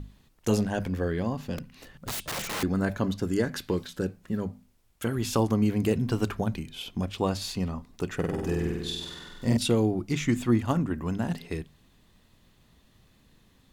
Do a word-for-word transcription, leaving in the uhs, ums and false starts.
doesn't happen very often, especially when that comes to the X books that, you know, very seldom even get into the twenties, much less, you know, the triple digits. And so issue three hundred, when that hit,